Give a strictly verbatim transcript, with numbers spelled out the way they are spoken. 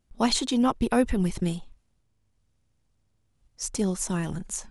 Why should you not be open with me?" Still silence.